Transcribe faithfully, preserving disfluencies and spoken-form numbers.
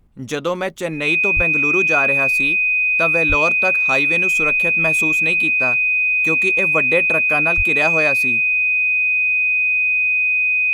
ਜਦੋਂ ਮੈਂ ਚੇਨਈ ਤੋਂ ਬੈਂਗਲੁਰੂ ਜਾ ਰਿਹਾ ਸੀ ਤਾਂ ਵੇਲੋਰ ਤੱਕ ਹਾਈਵੇਅ ਨੂੰ ਸੁਰੱਖਿਅਤ ਮਹਿਸੂਸ ਨਹੀਂ ਕੀਤਾ ਕਿਉਂਕਿ ਇਹ ਵੱਡੇ ਟਰੱਕਾਂ ਨਾਲ ਘਿਰਿਆ ਹੋਇਆ ਸੀ।